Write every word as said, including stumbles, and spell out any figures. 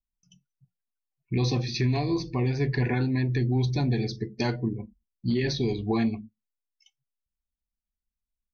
Los aficionados parece que realmente gustan del espectáculo, y eso es bueno.